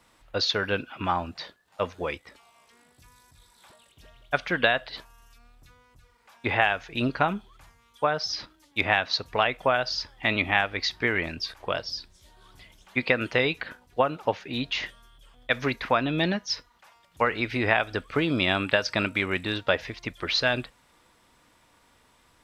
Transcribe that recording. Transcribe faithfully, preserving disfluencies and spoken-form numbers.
a certain amount of weight. After that, you have income quests, you have supply quests, and you have experience quests. You can take one of each every twenty minutes, or if you have the premium, that's going to be reduced by fifty percent